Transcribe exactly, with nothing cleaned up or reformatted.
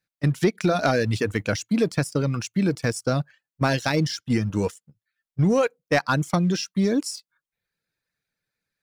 Entwickler, äh, nicht Entwickler, Spieletesterinnen und Spieletester mal reinspielen durften. Nur der Anfang des Spiels